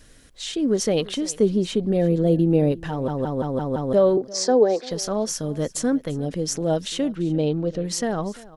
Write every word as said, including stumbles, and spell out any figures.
She was anxious that he should marry Lady Mary Palloy, though so anxious also that something of his love should remain with herself.